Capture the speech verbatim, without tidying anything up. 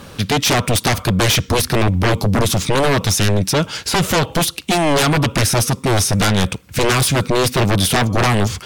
чиято оставка беше поискана от Бойко Борисов миналата седмица, са в отпуск и няма да присъстват на заседанието. Финансовият министър Владислав Горанов